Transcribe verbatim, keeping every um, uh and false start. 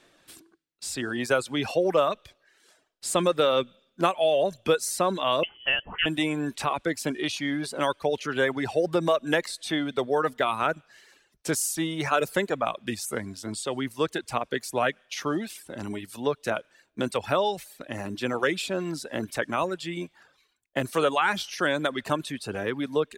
series as we hold up some of the, not all, but some of trending topics and issues in our culture today. We hold them up next to the Word of God to see how to think about these things. And so we've looked at topics like truth, and we've looked at mental health and generations and technology. And for the last trend that we come to today, we look